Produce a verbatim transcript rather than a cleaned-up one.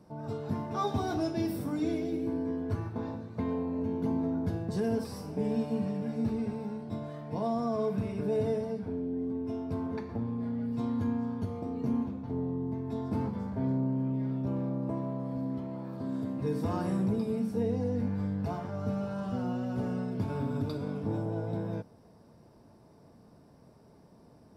I wanna be free, just me, oh baby. Desire me there.